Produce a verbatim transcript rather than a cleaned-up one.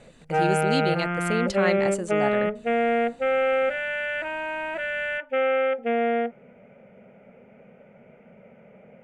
He was leaving at the same time as his letter.